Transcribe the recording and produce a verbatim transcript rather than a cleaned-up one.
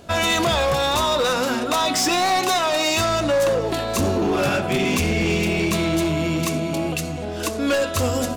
Like say now you know who I be.